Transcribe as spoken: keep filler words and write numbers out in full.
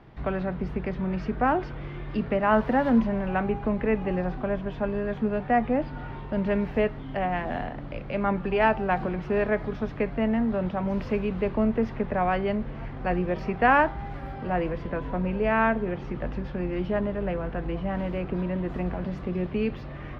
escoles artístiques municipals, i per altra, doncs, en l'àmbit concret de les escoles bressol i les ludoteques, doncs, hem, fet, eh, hem ampliat la col·lecció de recursos que tenen doncs, amb un seguit de contes que treballen la diversitat, la diversitat familiar, diversitat sexual i de gènere, la igualtat de gènere, que miren de trencar els estereotips,